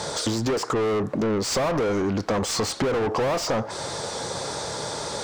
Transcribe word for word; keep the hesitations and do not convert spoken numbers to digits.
с детского сада или там со с первого класса